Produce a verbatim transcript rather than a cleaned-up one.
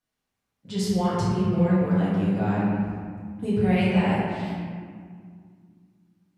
just want to be more and more like you, God. We pray that